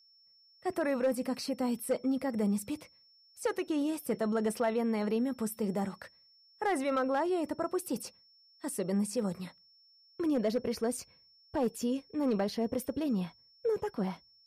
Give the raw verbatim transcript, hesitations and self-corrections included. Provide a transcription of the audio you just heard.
который вроде как считается никогда не спит, все-таки есть это благословенное время пустых дорог. Разве могла я это пропустить? Особенно сегодня. Мне даже пришлось пойти на небольшое преступление. Ну, такое.